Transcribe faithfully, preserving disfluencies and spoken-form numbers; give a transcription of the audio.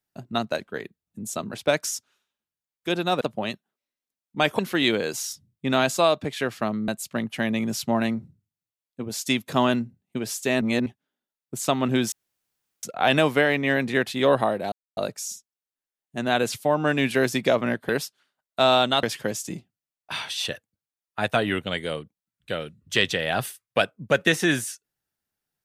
not that great in some respects. Good enough at the point. My question for you is, you know, I saw a picture from Mets spring training this morning. It was Steve Cohen. He was standing in with someone who's, I know, very near and dear to your heart, Alex. And that is former New Jersey Governor Chris, uh, not Chris Christie. Oh, shit. I thought you were going to go go J J F, but but this is